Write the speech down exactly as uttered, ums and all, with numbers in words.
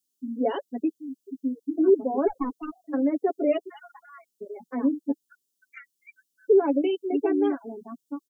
ही ball करण्याचा प्रयत्न आणि लागले एकमेकांना